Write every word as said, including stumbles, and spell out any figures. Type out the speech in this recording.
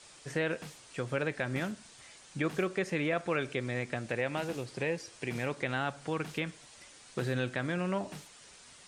Ser chofer de camión. Yo creo que sería por el que me decantaría más de los tres. Primero que nada porque pues en el camión uno